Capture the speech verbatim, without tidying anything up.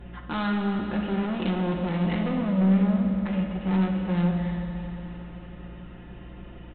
Um, okay, let me end this one. I don't know. I have to tell us the